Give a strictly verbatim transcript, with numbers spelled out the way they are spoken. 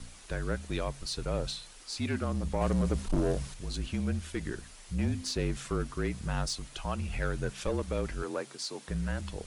Directly opposite us, seated on the bottom of the pool, was a human figure, nude save for a great mass of tawny hair that fell about her like a silken mantle.